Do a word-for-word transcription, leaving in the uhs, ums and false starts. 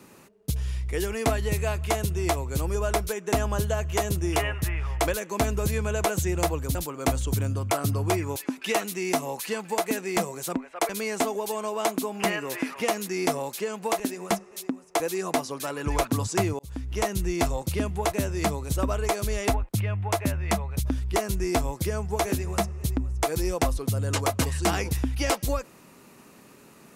Que yo no iba a llegar, ¿quién dijo? Que no me iba a limpiar y tenía maldad, ¿quién dijo? ¿Quién dijo? Me le comiendo a Dios y me le presino porque por verme sufriendo estando vivo. ¿Quién dijo? ¿Quién fue que dijo? Que esa p*** mí esos huevos no van conmigo. ¿Quién dijo? ¿Quién fue que dijo? ¿Qué dijo para soltarle el huevo explosivo? ¿Quién dijo? ¿Quién fue que dijo? Que esa barriga es mía y ¿quién fue que dijo? ¿Quién dijo? ¿Quién fue que dijo? ¿Qué dijo para soltarle el huevo explosivo? Ay, ¿quién fue?